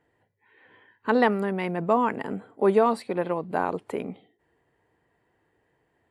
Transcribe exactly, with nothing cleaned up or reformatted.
Han lämnade mig med barnen och jag skulle rodda allting.